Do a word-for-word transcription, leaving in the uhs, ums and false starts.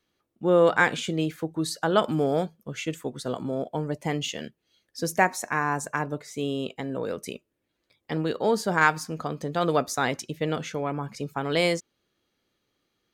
will actually focus a lot more, or should focus a lot more, on retention. So steps as advocacy and loyalty. And we also have some content on the website if you're not sure what a marketing funnel is.